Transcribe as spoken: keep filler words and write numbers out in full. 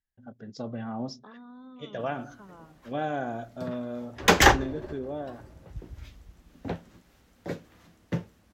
นะครับเป็นซอฟต์แวร์เฮาส์อ๋อนี่แต่ว่าค่ะแต่ว่าเอ่ออันหนึ่งก็คือว่า